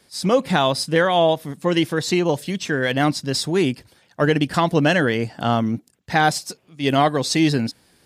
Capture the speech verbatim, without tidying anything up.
Smokehouse, they're all, for, for the foreseeable future, announced this week, are going to be complementary um, past the inaugural seasons.